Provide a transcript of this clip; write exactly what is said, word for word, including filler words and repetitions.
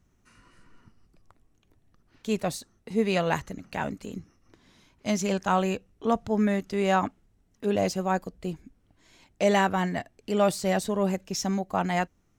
Kiitos, hyvin on lähtenyt käyntiin. Ensi-ilta oli loppuun myyty ja yleisö vaikutti elävän iloissa ja suruhetkissä mukana. Ja